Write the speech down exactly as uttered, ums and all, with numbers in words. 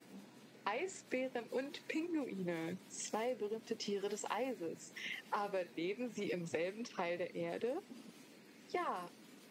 Eisbären und Pinguine, zwei berühmte Tiere des Eises. Aber leben sie im selben Teil der Erde? Ja,